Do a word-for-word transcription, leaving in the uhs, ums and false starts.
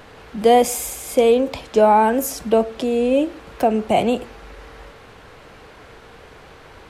The Saint John's Dockyard Company.